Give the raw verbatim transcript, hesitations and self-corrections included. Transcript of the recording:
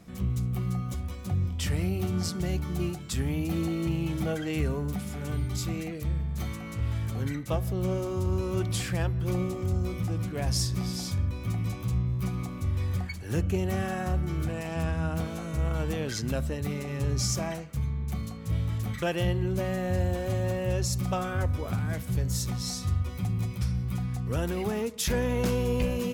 Trains make me dream of the old frontier, when buffalo trampled the grasses. Looking out now, there's nothing in sight but endless barbed wire fences. Runaway train,